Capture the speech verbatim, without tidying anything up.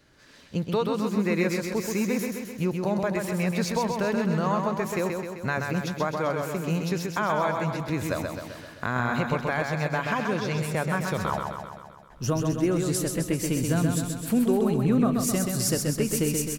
em todos os endereços possíveis e o compadecimento espontâneo não aconteceu nas vinte e quatro horas seguintes à ordem de prisão. A reportagem é da Rádio Agência Nacional. João de Deus, de setenta e seis anos, fundou em mil novecentos e setenta e seis